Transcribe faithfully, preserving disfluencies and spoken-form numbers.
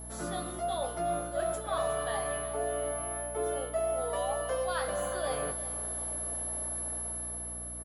生动和壮美。祖国万岁！